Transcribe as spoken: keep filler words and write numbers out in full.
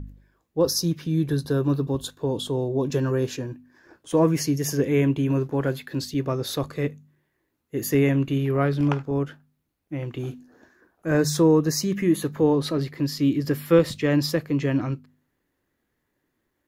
What C P U does the motherboard support, or what generation? So obviously this is an A M D motherboard, as you can see by the socket. It's A M D Ryzen motherboard, A M D. Uh, so the C P U it supports, as you can see, is the first gen, second gen, and